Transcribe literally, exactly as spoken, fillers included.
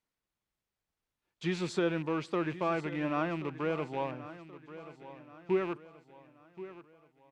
Jesus said in verse thirty-five again, I am the bread of life. Whoever